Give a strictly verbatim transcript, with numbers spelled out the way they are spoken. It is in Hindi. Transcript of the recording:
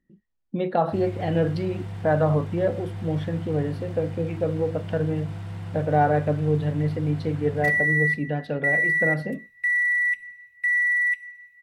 में काफी एक एनर्जी पैदा होती है उस मोशन की वजह से, क- क्योंकि कभी वो पत्थर में टकरा रहा है, कभी वो झरने से नीचे गिर रहा है, कभी वो सीधा चल रहा है, इस तरह से